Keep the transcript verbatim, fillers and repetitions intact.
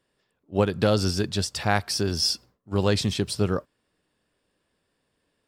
what it does is it just taxes relationships that are